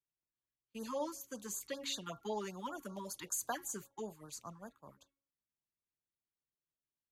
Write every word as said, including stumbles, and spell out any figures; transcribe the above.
He holds the distinction of bowling one of the most expensive overs on record.